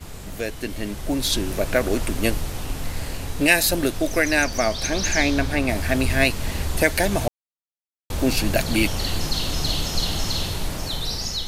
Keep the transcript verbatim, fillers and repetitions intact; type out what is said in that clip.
về tình hình quân sự và trao đổi tù nhân. Nga xâm lược Ukraine vào tháng hai năm hai nghìn không trăm hai mươi hai theo cái mà họ quân sự đặc biệt